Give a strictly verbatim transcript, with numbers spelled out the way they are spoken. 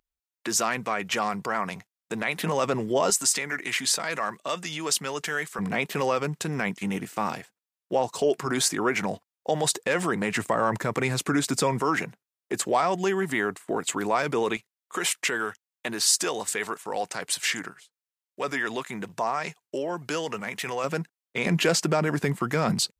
Designed by John Browning, the nineteen eleven was the standard issue sidearm of the U S military from nineteen eleven to nineteen eighty-five. While Colt produced the original, almost every major firearm company has produced its own version. It's wildly revered for its reliability, crisp trigger, and is still a favorite for all types of shooters. Whether you're looking to buy or build a nineteen eleven and just about everything for guns,